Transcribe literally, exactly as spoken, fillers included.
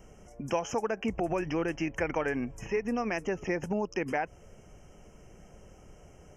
দর্শকরা কি প্রবল জোরে চিৎকার করেন। সেদিনও ম্যাচের শেষ মুহূর্তে ব্যাট